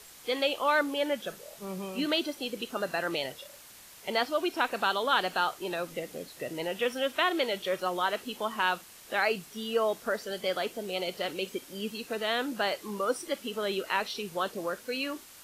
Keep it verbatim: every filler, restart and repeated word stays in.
then they are manageable. Mm-hmm. You may just need to become a better manager. And that's what we talk about a lot, about, you know, there, there's good managers and there's bad managers. A lot of people have their ideal person that they like to manage that makes it easy for them, but most of the people that you actually want to work for you